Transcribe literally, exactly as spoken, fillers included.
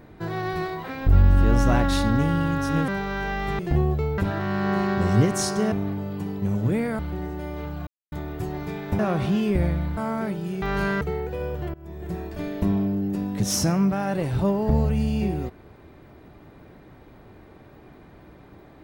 Feels like she needs new, but it's still nowhere. Oh, here are you. Could somebody hold you?